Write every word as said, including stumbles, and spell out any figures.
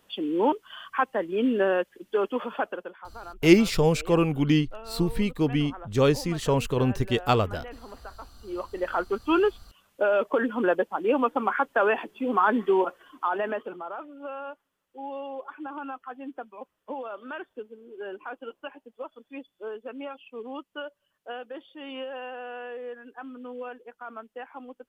এই সংস্করণগুলি সুফি কবি জয়সির সংস্করণ থেকে আলাদা। كلهم لاباس عليهم وفما حتى واحد فيهم عنده علامات المرض واحنا هنا قاعدين نتبعوا. هو مركز الحجر الصحي تتوفر فيه جميع الشروط باش نأمنوا الإقامة نتاعهم.